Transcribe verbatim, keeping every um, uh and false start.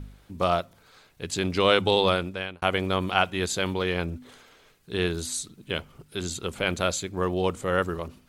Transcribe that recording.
but it's enjoyable, and then having them at the assembly and is yeah is a fantastic reward for everyone.